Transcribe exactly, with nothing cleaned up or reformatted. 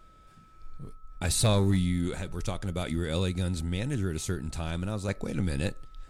I saw where you had, were talking about you were L A Guns manager at a certain time, and I was like, wait a minute.